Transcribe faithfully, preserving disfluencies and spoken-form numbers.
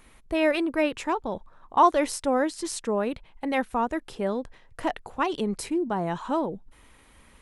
They are in great trouble, all their stores destroyed, and their father killed, cut quite in two by a hoe.